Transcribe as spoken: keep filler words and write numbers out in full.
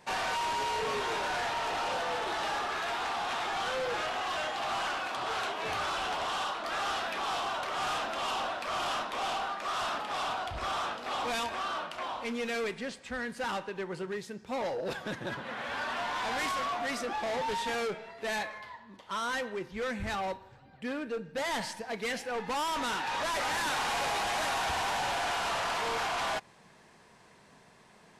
And you know, it just turns out that there was a recent poll, a recent, recent poll to show that I, with your help, do the best against Obama right now.